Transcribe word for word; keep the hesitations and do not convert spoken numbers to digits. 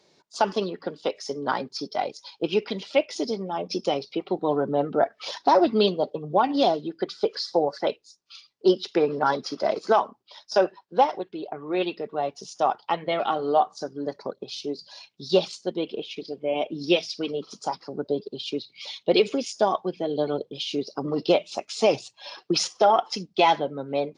something you can fix in ninety days. If you can fix it in ninety days, people will remember it. That would mean that in one year, you could fix four things, each being ninety days long. So that would be a really good way to start. And there are lots of little issues. Yes, the big issues are there. Yes, we need to tackle the big issues. But if we start with the little issues and we get success, we start to gather momentum.